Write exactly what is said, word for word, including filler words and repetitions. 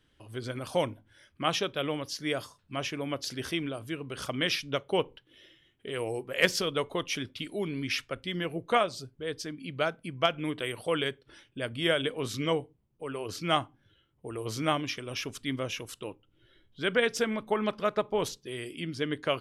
וזה נכון, מה שאתה לא מצליח, מה שלא מצליחים להעביר בחמש דקות או בעשר דקות של טיעון משפטי מרוכז, בעצם איבד, איבדנו את היכולת להגיע לאוזנו או לאוזנה או לאוזנם של השופטים והשופטות. זה בעצם כל מטרת הפוסט, אם זה מקרקעין.